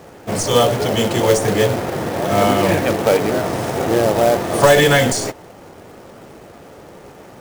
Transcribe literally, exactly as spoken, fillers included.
I'm so happy to be in Key West again. Um, yeah, Friday. Yeah, Friday night.